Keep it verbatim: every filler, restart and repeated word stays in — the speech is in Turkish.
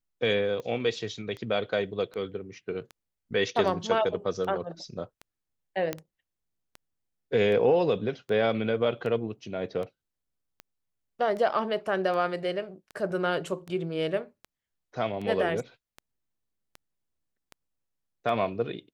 Ee, on beş yaşındaki Berkay Bulak öldürmüştü. Beş kez Tamam. Ha, bıçakladı pazarın anladım. ortasında. Evet. Ee, o olabilir. Veya Münevver Karabulut cinayeti var. Bence Ahmet'ten devam edelim. Kadına çok girmeyelim. Tamam, Ne dersin? olabilir. Tamamdır.